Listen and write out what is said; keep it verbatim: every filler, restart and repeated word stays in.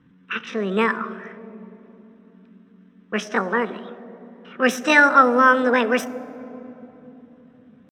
Actually, no. We're still learning. We're still along the way. We're